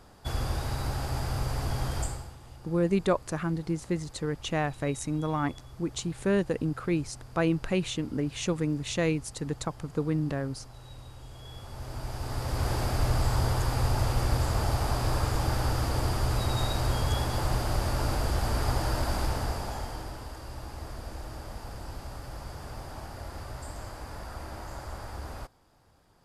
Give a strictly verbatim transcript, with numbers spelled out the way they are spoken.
The worthy doctor handed his visitor a chair facing the light, which he further increased by impatiently shoving the shades to the top of the windows.